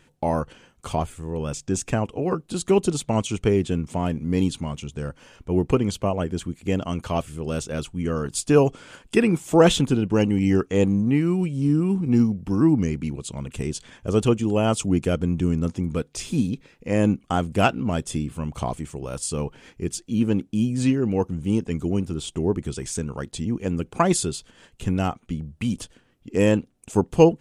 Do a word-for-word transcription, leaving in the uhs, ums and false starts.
our Coffee for Less discount, or just go to the sponsors page and find many sponsors there. But we're putting a spotlight this week again on Coffee for Less as we are still getting fresh into the brand new year, and new you, new brew may be what's on the case. As I told you last week, I've been doing nothing but tea, and I've gotten my tea from Coffee for Less. So it's even easier, more convenient than going to the store because they send it right to you, and the prices cannot be beat. And for folk